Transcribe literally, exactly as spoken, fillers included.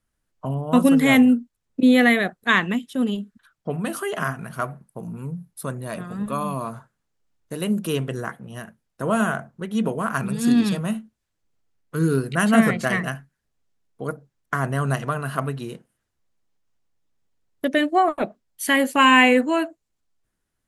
อ๋อของคุส่วนใหญ่ณแทนมีอะไรแบบอ่านไหมช่วงนี้ผมไม่ค่อยอ่านนะครับผมส่วนใหญ่อ๋ผมก็อจะเล่นเกมเป็นหลักเนี้ยแต่ว่าเมื่อกี้บอกว่าอ่านอืหนังสือใช่ไหมมเออน่าใช่น่าสนใจใช่นะปกติอ่านแนวไหนบ้างนะครับเมื่อกี้จะเป็นพวกแบบไซไฟพวก